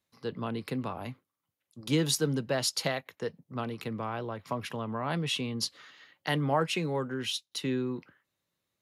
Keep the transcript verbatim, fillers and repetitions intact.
that money can buy, gives them the best tech that money can buy, like functional M R I machines, and marching orders to